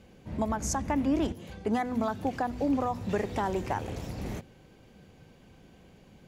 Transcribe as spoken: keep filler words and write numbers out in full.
memaksakan diri dengan melakukan umroh berkali-kali.